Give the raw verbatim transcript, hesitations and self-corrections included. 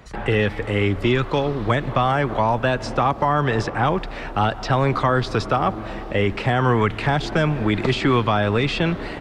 If a vehicle went by while that stop arm is out, uh, telling cars to stop, a camera would catch them, we'd issue a violation,